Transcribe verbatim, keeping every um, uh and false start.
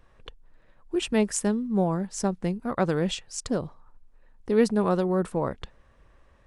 which makes them more something or otherish still. There is no other word for it.